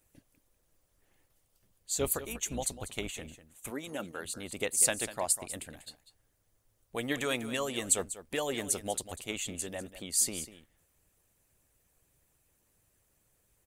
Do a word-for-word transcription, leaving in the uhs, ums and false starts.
So for each multiplication, three numbers need to get sent across the internet. When you're doing millions or billions of multiplications in M P C,